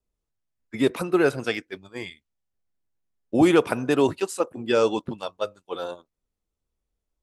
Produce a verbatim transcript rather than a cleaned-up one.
그게 판도라의 상자이기 때문에 오히려 반대로 흑역사 공개하고 돈 안 받는 거랑